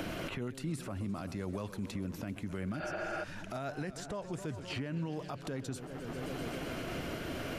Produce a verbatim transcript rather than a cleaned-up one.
Securities. Fahim Adia, welcome to you and thank you very much. Uh, let's start with a general update as